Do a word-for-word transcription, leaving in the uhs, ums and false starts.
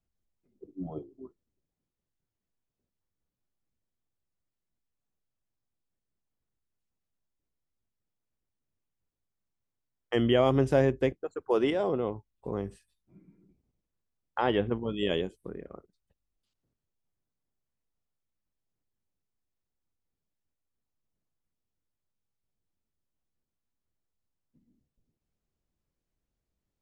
Muy bueno. ¿Enviabas mensajes de texto? ¿Se podía o no con ese? Ah, ya se podía, ya se podía. Vale.